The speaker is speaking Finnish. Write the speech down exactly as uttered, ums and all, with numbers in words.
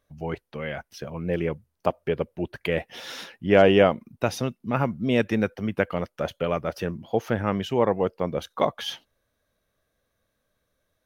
voittoja, että se on neljä tappiota putkeen. Ja, ja tässä nyt mähän mietin, että mitä kannattaisi pelata, että siinä Hoffenheimin suora voitto on taas kaksi.